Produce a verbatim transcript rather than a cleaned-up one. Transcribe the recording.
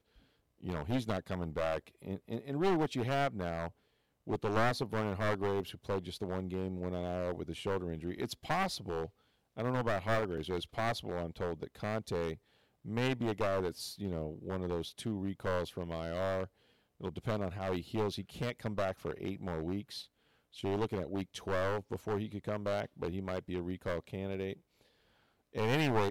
you know, he's not coming back. And, and, and really what you have now, with the loss of Vernon Hargraves, who played just the one game, went on I R with a shoulder injury, it's possible, I don't know about Hargraves, but it's possible, I'm told, that Conte may be a guy that's, you know, one of those two recalls from I R. It'll depend on how he heals. He can't come back for eight more weeks. So you're looking at week twelve before he could come back, but he might be a recall candidate. At any rate,